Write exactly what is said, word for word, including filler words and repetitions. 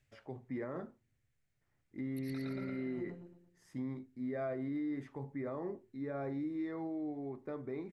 Escorpião e sim, e aí Escorpião e aí eu também